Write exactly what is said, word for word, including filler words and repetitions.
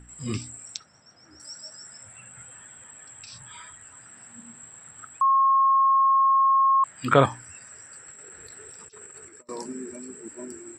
करो